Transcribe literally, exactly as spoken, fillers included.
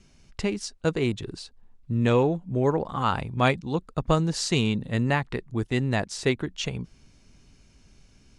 Dictates of ages, no mortal eye might look upon the scene enacted within that sacred chamber.